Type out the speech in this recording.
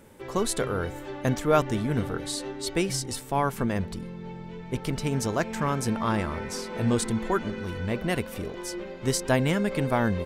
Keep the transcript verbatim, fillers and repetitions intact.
Close to Earth, and throughout the universe, space is far from empty. It contains electrons and ions, and most importantly, magnetic fields. This dynamic environment